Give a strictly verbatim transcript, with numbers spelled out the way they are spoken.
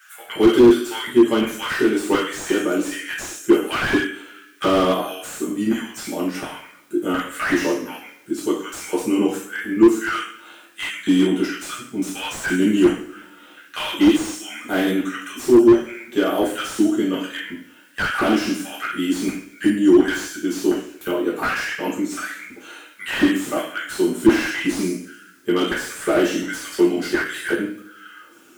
Heute, wie ich vorhin vorstelle, das freut mich sehr, weil Sie jetzt für alle äh, auf Video zum Anschauen äh, geschaltet haben. Bis vor kurzem war es nur noch nur für die Unterstützer, und zwar Selenium. Da geht es um einen Kryptozoologen, der auf der Suche nach dem japanischen Fabelwesen Nio ist. Das ist so, ja, japanisch in Anführungszeichen, so ein Fischwesen, wenn man das Fleisch irgendwie soll unsterblich werden.